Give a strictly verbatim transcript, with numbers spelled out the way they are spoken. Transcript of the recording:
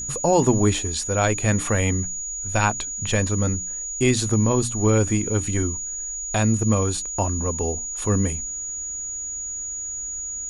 Of all the wishes that I can frame, that, gentlemen, is the most worthy of you, and the most honourable for me.